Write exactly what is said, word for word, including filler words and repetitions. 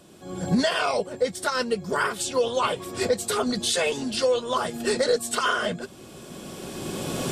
Now it's time to grasp your life. It's time to change your life. And it's time